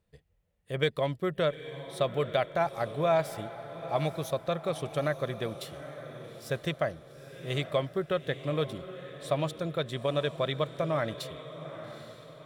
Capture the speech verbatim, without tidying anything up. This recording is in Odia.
ଏବେ କମ୍ପ୍ୟୁଟର ସବୁ ଡାଟା ଆଗୁଆ ଆସି ଆମକୁ ସତର୍କ ସୂଚନା କରିଦେଉଛି । ସେଥିପାଇଁ ଏହି କମ୍ପ୍ୟୁଟର ଟେକ୍ନୋଲୋଜି ସମସ୍ତଙ୍କ ଜୀବନରେ ପରିବର୍ତ୍ତନ ଆଣିଛି ।